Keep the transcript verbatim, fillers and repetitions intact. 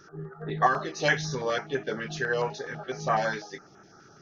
The architect selected the material to emphasize the